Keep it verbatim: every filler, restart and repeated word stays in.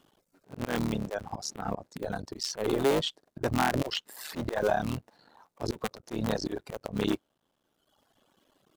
nem minden használat jelent visszaélést, de már most figyelem azokat a tényezőket, amik